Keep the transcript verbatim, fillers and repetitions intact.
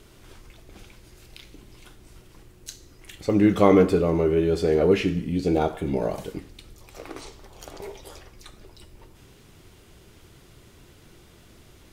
Some dude commented on my video saying, I wish you'd use a napkin more often.